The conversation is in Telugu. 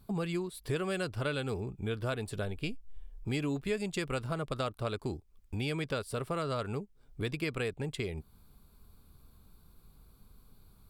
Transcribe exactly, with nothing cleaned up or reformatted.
మరియు స్థిరమైన ధరలను నిర్ధారించడానికి మీరు ఉపయోగించే ప్రధాన పదార్థాలకు నియమిత సరఫరాదారును వెదికే ప్రయత్నం చేయండి.